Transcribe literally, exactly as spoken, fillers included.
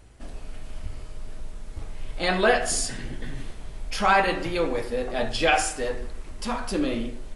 And let's try to deal with it, adjust it. Talk to me